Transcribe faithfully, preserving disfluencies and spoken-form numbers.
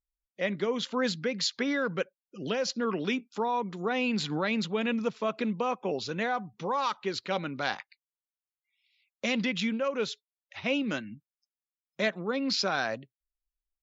and goes for his big spear, but Lesnar leapfrogged Reigns, and Reigns went into the fucking buckles, and now Brock is coming back. And did you notice Heyman at ringside